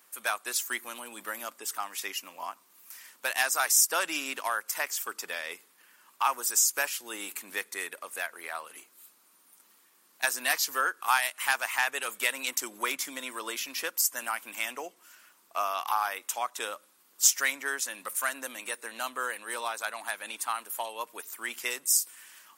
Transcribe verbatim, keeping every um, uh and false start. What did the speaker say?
about this frequently. We bring up this conversation a lot. But as I studied our text for today, I was especially convicted of that reality. As an extrovert, I have a habit of getting into way too many relationships than I can handle. Uh, I talk to strangers and befriend them and get their number and realize I don't have any time to follow up with three kids.